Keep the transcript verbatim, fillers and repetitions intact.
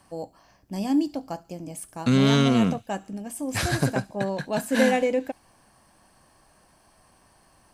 こう悩みとかっていうんですか、うモヤモヤとん。かっていうのが、そうストレスがこう忘れられるか